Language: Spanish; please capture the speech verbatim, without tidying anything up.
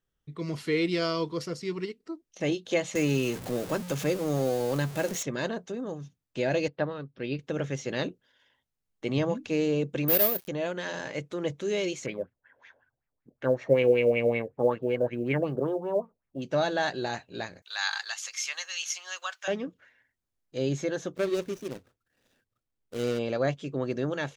como feria o cosas así de proyectos. Sabéis que hace como cuánto fue, como unas par de semanas tuvimos, que ahora que estamos en proyecto profesional, teníamos Ujú. que primero generar una, esto, un estudio de diseño. Entonces, como que nos dividimos en grupos y todas la- la- la- la- las secciones de diseño de cuarto año eh, hicieron sus propias oficinas. Eh, la verdad es que como que tuvimos una